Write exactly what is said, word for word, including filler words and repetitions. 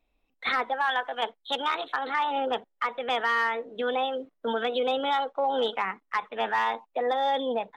ค่ะแต่ว่าเราก็แบบเฮ็ดงานในฝั่งไทยนึงแบบอาจจะแบบว่าอยู่ในสมมุติว่าอยู่ในเมืองกรุงนี่ก็อาจจะแบบว่าเจริญแบบ